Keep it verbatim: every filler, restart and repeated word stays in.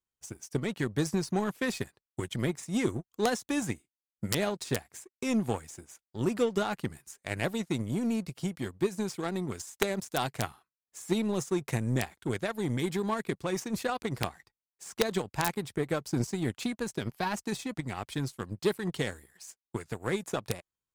to make your business more efficient, which makes you less busy. Mail checks, invoices, legal documents, and everything you need to keep your business running with Stamps dot com. Seamlessly connect with every major marketplace and shopping cart. Schedule package pickups and see your cheapest and fastest shipping options from different carriers with rates up to